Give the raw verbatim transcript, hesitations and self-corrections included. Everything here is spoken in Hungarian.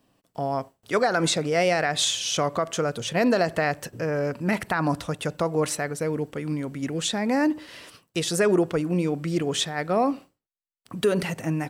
A jogállamisági eljárással kapcsolatos rendeletet ö, megtámadhatja a tagország az Európai Unió bíróságán, és az Európai Unió bírósága dönthet ennek